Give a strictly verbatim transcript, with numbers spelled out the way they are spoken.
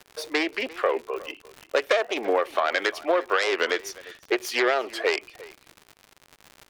maybe pro boogie. Like, that'd be more fun, and it's more brave, and it's it's your own take.